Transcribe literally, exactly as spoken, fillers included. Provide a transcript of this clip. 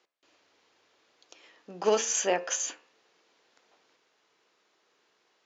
го секс